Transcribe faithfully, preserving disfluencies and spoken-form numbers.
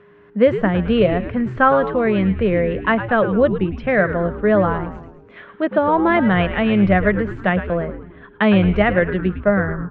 This idea, consolatory in theory, I felt would be terrible if realized. With all my might I endeavored to stifle it. I endeavored to be firm.